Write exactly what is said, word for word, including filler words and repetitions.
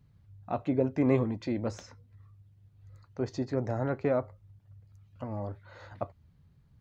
आपकी गलती नहीं होनी चाहिए बस। तो इस चीज़ का ध्यान रखिए आप। और